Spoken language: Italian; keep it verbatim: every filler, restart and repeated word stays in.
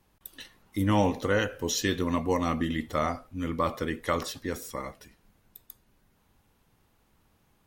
Inoltre possiede una buona abilità nel battere i calci piazzati.